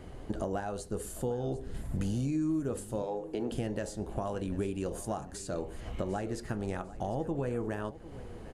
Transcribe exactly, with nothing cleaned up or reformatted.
allows the full, beautiful, incandescent quality radial flux. So the light is coming out all the way around